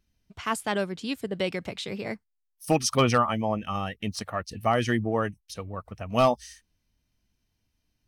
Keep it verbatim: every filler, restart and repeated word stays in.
pass that over to you for the bigger picture here. Full disclosure, I'm on uh, Instacart's advisory board, so work with them well.